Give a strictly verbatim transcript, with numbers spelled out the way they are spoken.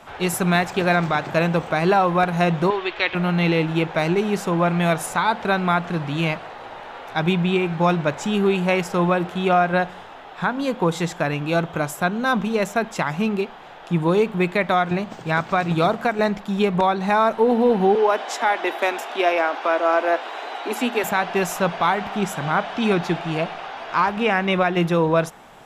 इस मैच की अगर हम बात करें तो पहला ओवर है, दो विकेट उन्होंने ले लिए पहले ही इस ओवर में और सात रन मात्र दिए हैं। अभी भी एक बॉल बची हुई है इस ओवर की और हम ये कोशिश करेंगे और प्रसन्ना भी ऐसा चाहेंगे कि वो एक विकेट और लें। यहाँ पर यॉर्कर लेंथ की ये बॉल है और ओहो हो अच्छा डिफेंस किया यहाँ पर और इसी के साथ इस पार्ट की समाप्ति हो चुकी है। आगे आने वाले जो ओवर्स